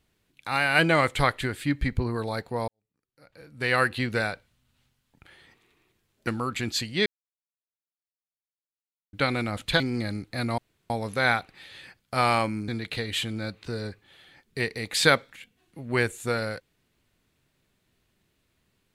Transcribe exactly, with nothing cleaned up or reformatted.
I, I know I've talked to a few people who are like, well, they argue that emergency use done enough testing and, and all, all of that um, indication that the except with uh,